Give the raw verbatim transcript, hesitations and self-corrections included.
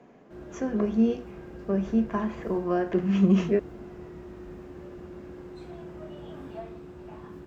So will he will he pass over to me